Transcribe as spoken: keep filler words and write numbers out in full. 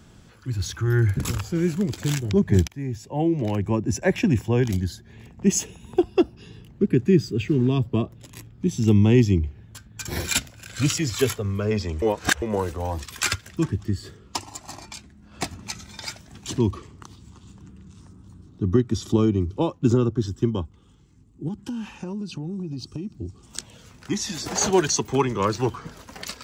with a screw. Oh, so there's more timber. Look at this. Oh my god, it's actually floating. This this look at this. I shouldn't laugh, but this is amazing. This is just amazing. Oh, oh my god, look at this. Look, the brick is floating. Oh, there's another piece of timber. What the hell is wrong with these people? This is this is what it's supporting, guys. Look.